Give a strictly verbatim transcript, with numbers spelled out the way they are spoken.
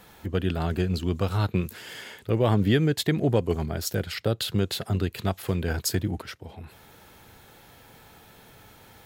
über die Lage in Suhl beraten. Darüber haben wir mit dem Oberbürgermeister der Stadt, mit André Knapp von der C D U, gesprochen.